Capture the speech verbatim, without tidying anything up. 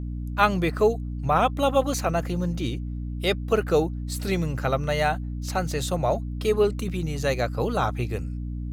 आं बेखौ माब्लाबाबो सानाखैमोन दि एपफोरखौ स्ट्रिमिं खालामनाया सानसे समाव केबोल टि.भि.नि जायगाखौ लाफैगोन!